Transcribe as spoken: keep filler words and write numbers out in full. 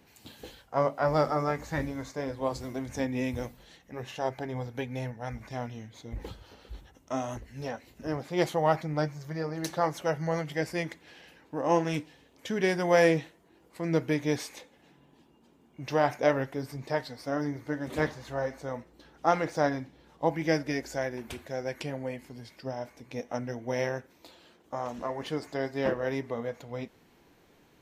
I, I, I like San Diego State as well, so I live in San Diego, and Rashad Penny was a big name around the town here, so, uh, yeah. Anyway, thank you guys for watching. Like this video, leave a comment, subscribe for more. What you guys think. We're only two days away from the biggest draft ever, because it's in Texas, so everything's bigger in Texas, right? So, I'm excited. Hope you guys get excited, because I can't wait for this draft to get underway. Um, I wish it was Thursday already, but we have to wait